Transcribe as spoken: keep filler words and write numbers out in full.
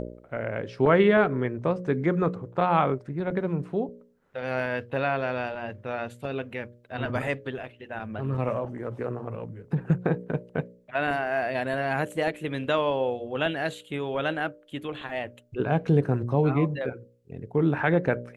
آه شويه من طاسه الجبنه تحطها على الفطيره كده من فوق. آه، انت لا لا لا لا انت ستايلك جامد، انا انا بحب الاكل ده يا عامه. نهار ابيض، يا نهار ابيض. انا يعني انا هات لي اكل من ده ولن اشكي ولن ابكي طول حياتي. الاكل كان قوي اقعد جدا، يعني كل حاجه كانت